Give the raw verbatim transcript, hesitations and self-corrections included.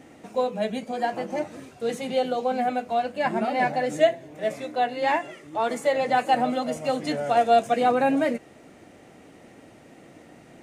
को भयभीत हो जाते थे, तो इसीलिए लोगों ने हमें कॉल किया, हमने आकर इसे रेस्क्यू कर लिया और इसे ले जाकर हम लोग इसके उचित पर्यावरण में